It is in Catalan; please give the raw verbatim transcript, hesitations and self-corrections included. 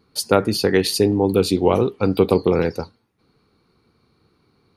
estat i segueix sent molt desigual en tot el planeta.